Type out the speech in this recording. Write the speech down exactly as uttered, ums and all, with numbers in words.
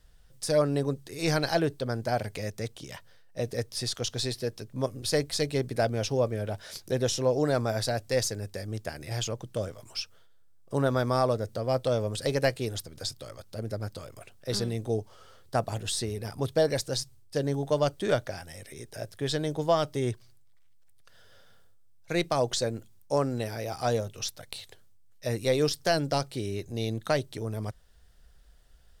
Se on niin kuin ihan älyttömän tärkeä tekijä. Et, et siis, koska siis, et, et, se, sekin pitää myös huomioida, että jos sulla on unelma ja sä et tee sen eteen mitään, niin eihän sulla ole kuin toivomus. Unelma ja mä aloitan, että on vaan toivomus. Eikä tämä kiinnosta, mitä sä toivot tai mitä mä toivon. Ei mm. se niin kuin tapahdu siinä. Mutta pelkästään se niin kuin kova työkään ei riitä. Et kyllä se niin kuin vaatii ripauksen onnea ja ajoitustakin. Ja just tämän takia niin kaikki unelmat